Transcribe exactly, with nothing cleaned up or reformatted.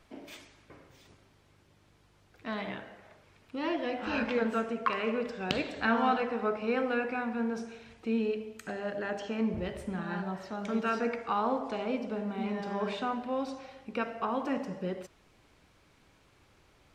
Ah ja. Ja, ruikt oh, ik vind dat die keigoed ruikt. En wat ik er ook heel leuk aan vind is, die uh, laat geen wit na. Ja, dat is wel Want dat heb ik altijd bij mijn ja. droogshampoos. Ik heb altijd wit.